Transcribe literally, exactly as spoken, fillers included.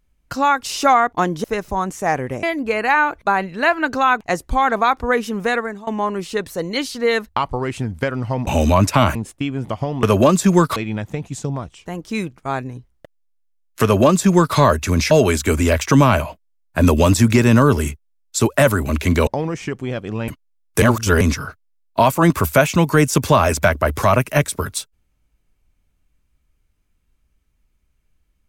o'clock sharp on July fifth on Saturday. And get out by eleven o'clock as part of Operation Veteran Homeownership's initiative. Operation Veteran Home Home on Time. Stevens, the home. For the ones who work. Lady, and I thank you so much. Thank you, Rodney. For the ones who work hard to ensure always go the extra mile. And the ones who get in early so everyone can go. Ownership, we have Elaine. There's Ranger, offering professional grade supplies backed by product experts.